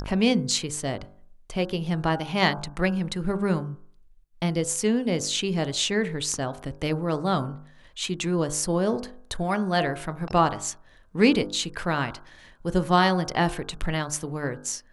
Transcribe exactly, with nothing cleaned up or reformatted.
"Come in," she said, taking him by the hand to bring him to her room. And as soon as she had assured herself that they were alone, she drew a soiled, torn letter from her bodice. "Read it," she cried, with a violent effort to pronounce the words.